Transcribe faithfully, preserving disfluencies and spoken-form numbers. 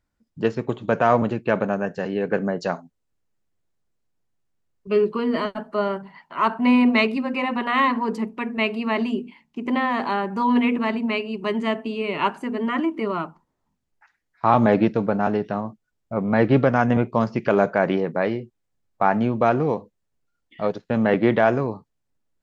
जैसे कुछ बताओ मुझे क्या बनाना चाहिए अगर मैं चाहूँ। बिल्कुल। आप अ, आपने मैगी वगैरह बनाया है, वो झटपट मैगी वाली? कितना अ, दो मिनट वाली मैगी बन जाती है, आपसे बना लेते हो आप? हाँ, मैगी तो बना लेता हूँ। अब मैगी बनाने में कौन सी कलाकारी है भाई। पानी उबालो और उसमें मैगी डालो